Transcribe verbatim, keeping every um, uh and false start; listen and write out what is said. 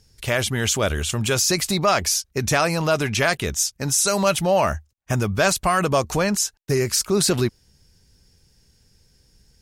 Cashmere sweaters from just sixty bucks, Italian leather jackets, and so much more. And the best part about Quince, they exclusively